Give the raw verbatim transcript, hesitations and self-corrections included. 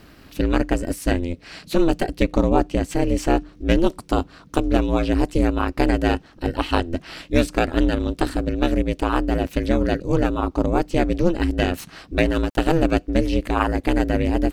في المركز الثاني، ثم تأتي كرواتيا ثالثة بنقطة قبل مواجهتها مع كندا الأحد. يذكر أن المنتخب المغربي تعادل في الجولة الأولى مع كرواتيا بدون أهداف، بينما تغلبت بلجيكا على كندا بهدف